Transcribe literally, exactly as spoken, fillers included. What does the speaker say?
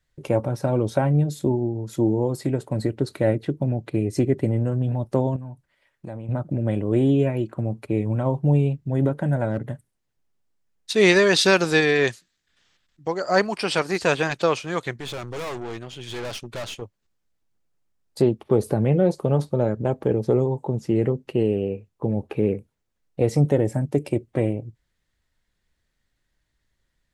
que ha pasado los años, su, su voz y los conciertos que ha hecho como que sigue teniendo el mismo tono, la misma como melodía y como que una voz muy, muy bacana, la verdad. Sí, debe ser de... Porque hay muchos artistas allá en Estados Unidos que empiezan en Broadway, no sé si será su caso. Sí, pues también lo desconozco, la verdad, pero solo considero que como que es interesante que pe-